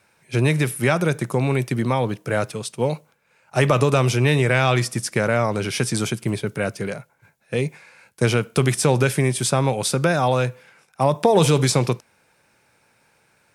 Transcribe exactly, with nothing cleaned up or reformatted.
Že niekde v jadre tej komunity by malo byť priateľstvo. A iba dodám, že nie je realistické a reálne, že všetci so všetkými sme priatelia. Hej? Takže to by chcel definíciu samo o sebe, ale, ale položil by som to